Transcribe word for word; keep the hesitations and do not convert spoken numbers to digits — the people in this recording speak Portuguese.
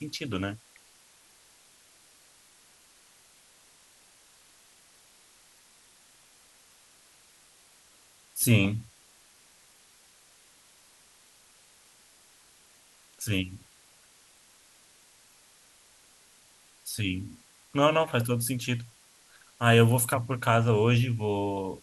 sentido, né? Sim, sim, sim. Não, não, faz todo sentido. Ah, eu vou ficar por casa hoje, vou.